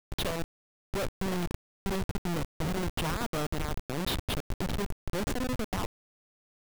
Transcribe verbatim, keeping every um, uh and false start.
So what we're making a better job of in our relationship is listening without